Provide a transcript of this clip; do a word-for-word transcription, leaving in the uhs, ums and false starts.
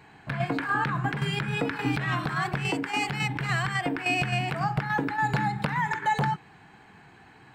शादी तेरे प्यार पे